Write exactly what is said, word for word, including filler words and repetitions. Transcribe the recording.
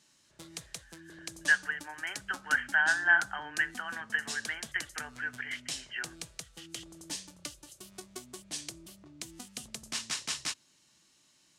Da quel momento Guastalla aumentò notevolmente il proprio prestigio.